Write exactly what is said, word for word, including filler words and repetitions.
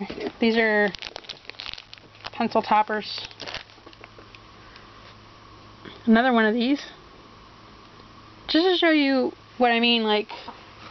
These are pencil toppers. Another one of these. Just to show you what I mean, like